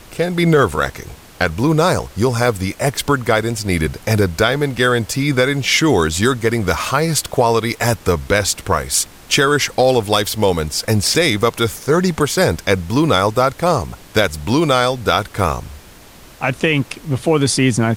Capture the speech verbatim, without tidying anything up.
can be nerve-wracking. At Blue Nile, you'll have the expert guidance needed and a diamond guarantee that ensures you're getting the highest quality at the best price. Cherish all of life's moments and save up to thirty percent at Blue Nile dot com. That's Blue Nile dot com. I think before the season, I